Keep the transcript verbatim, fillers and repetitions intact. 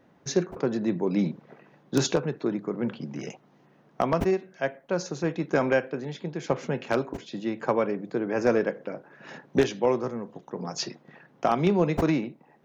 জুসের কথা যদি বলি, জুসটা আপনি তৈরি করবেন কি দিয়ে? আমাদের একটা সোসাইটিতে আমরা একটা জিনিস কিন্তু সবসময় খেয়াল করছি যে খাবারের ভিতরে ভেজালের একটা বেশ বড় ধরনের উপক্রম আছে। তা আমি মনে করি